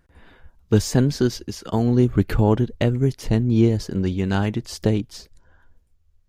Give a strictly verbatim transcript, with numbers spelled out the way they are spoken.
The census is only recorded every ten years in the United States.